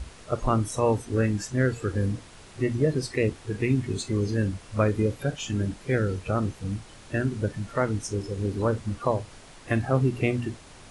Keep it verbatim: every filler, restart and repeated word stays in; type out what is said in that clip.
upon Saul's laying snares for him, did yet escape the dangers he was in by the affection and care of Jonathan, and the contrivances of his wife Michal, and how he came to